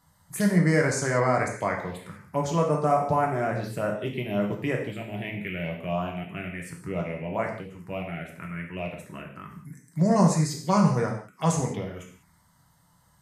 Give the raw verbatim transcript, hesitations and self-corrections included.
Senin vieressä ja vääristä paikoista. Onko sulla tota painajaisissa ikinä joku tietty sama henkilö, joka aina, aina niissä pyörii, vai vaihtuuko sun painajaisista aina niin laidasta laitaan? Mulla on siis vanhoja asuntoja, jos